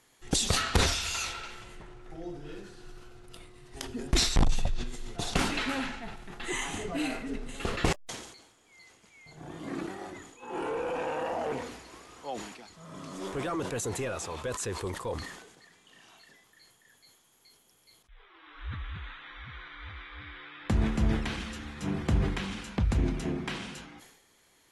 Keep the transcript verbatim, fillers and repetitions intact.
Programmet presenteras av betsafe punkt com.